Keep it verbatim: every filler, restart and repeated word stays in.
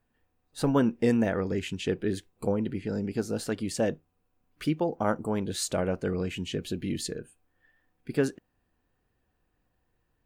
someone in that relationship is going to be feeling, because just like you said, people aren't going to start out their relationships abusive, because